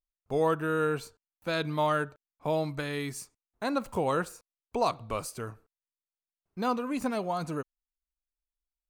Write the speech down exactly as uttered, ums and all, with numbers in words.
Borders, FedMart, Homebase, and of course, Blockbuster. Now the reason I wanted to